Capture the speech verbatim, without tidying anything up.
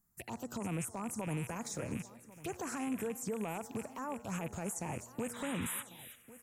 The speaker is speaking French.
for ethical and responsible manufacturing. Get the high-end goods you'll love without the high price tag with Quince.